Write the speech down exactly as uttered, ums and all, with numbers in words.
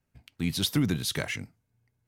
leads us through the discussion.